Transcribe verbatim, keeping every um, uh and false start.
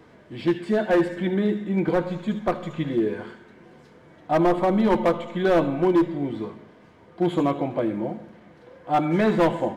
Je tiens à exprimer une gratitude particulière à ma famille, en particulier à mon épouse, pour son accompagnement, à mes enfants,